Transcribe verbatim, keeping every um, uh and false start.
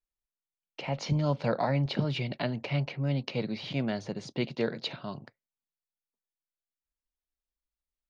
Cats and elves are intelligent and can communicate with humans that speak their tongue.